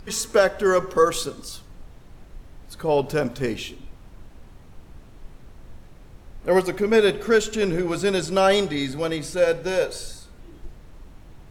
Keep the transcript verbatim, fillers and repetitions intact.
respecter of persons. It's called temptation. There was a committed Christian who was in his nineties when he said this: